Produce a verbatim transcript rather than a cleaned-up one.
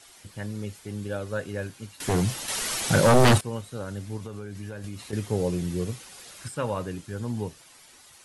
kendi mesleğimi biraz daha ilerletmek istiyorum. Hani ondan sonrası da hani burada böyle güzel bir işleri kovalayayım diyorum. Kısa vadeli planım bu.